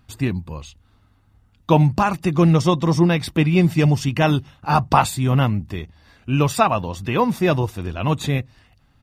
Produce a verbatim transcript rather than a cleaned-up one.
tiempos. Comparte con nosotros una experiencia musical apasionante. Los sábados de once a doce de la noche